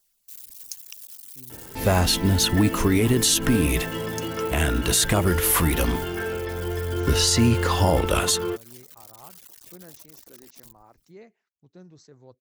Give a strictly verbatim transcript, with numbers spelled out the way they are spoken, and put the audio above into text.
Vastness, we created speed and discovered freedom. The sea called us.